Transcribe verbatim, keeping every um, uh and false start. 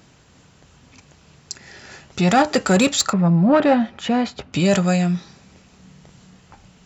пираты карибского моря часть первая.